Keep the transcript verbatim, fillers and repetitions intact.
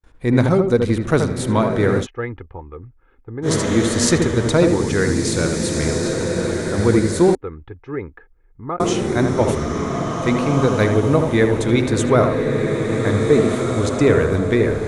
In the hope that his presence might be a restraint upon them, the minister used to sit at the table during his servants' meals, and would exhort them to drink much and often, thinking that they would not be able to eat as well, and beef was dearer than beer.